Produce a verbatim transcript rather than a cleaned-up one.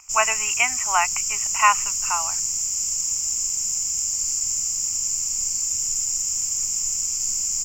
whether the intellect is a passive power.